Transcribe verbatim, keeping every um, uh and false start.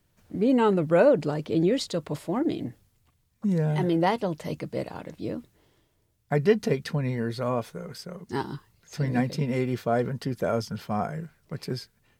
being on the road, like, and you're still performing. Yeah. I mean, that'll take a bit out of you. I did take twenty years off, though, so oh, between so nineteen eighty-five and two thousand five, which is